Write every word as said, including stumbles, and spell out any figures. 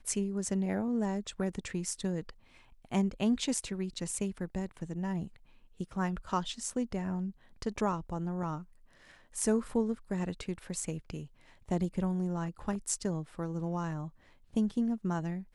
sea was a narrow ledge where the tree stood, and anxious to reach a safer bed for the night, he climbed cautiously down to drop on the rock, so full of gratitude for safety that he could only lie quite still for a little while, thinking of Mother